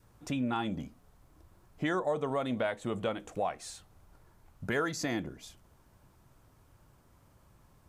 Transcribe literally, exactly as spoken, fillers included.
nineteen ninety. Here are the running backs who have done it twice. Barry Sanders,